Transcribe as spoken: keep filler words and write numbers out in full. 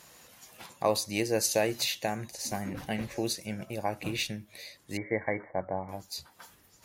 Aus dieser Zeit stammt sein Einfluss im irakischen Sicherheitsapparat.